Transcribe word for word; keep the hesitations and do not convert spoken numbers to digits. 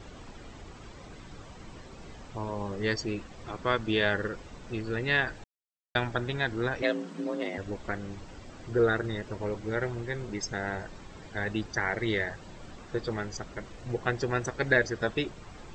Oh iya sih, apa biar istilahnya yang penting adalah ilmunya ya, bukan gelarnya. Itu kalau gelar mungkin bisa eh, dicari ya. Itu cuman seked, bukan cuman sekedar sih, tapi